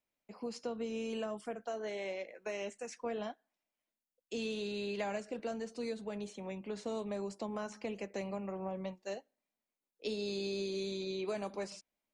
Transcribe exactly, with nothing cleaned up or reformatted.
Justo vi la oferta de, de esta escuela y la verdad es que el plan de estudio es buenísimo, incluso me gustó más que el que tengo normalmente. Y bueno, pues